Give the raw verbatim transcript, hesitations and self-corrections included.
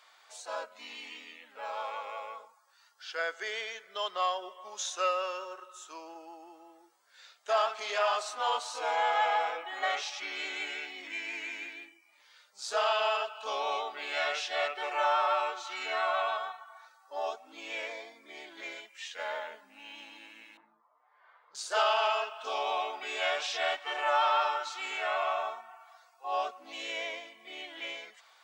sadila, še vedno nauku srcu, tak jasno se blešči. Zato mi je še dražja, od nje mi lepše ni. Zato mi je še dražja, od nje